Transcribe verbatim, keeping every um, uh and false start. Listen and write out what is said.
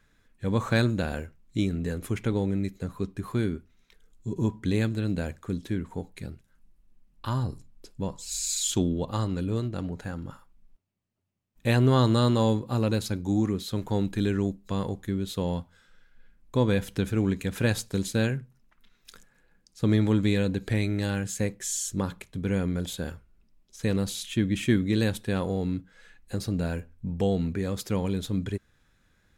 Jag var själv där i Indien första gången nittonhundrasjuttiosju och upplevde den där kulturchocken. Allt var så annorlunda mot hemma. En och annan av alla dessa gurus som kom till Europa och U S A gav efter för olika frestelser som involverade pengar, sex, makt, berömmelse. Senast tjugo tjugo läste jag om en sån där bomb i Australien som